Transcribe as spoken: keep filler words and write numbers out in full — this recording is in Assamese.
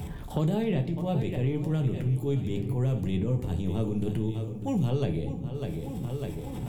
সদায় ৰাতিপুৱা বেকাৰীৰ পৰা নতুনকৈ বেক কৰা ব্ৰেডৰ ভাহি অহা গোন্ধটো মোৰ ভাল লাগে ভাল লাগে ভাল লাগে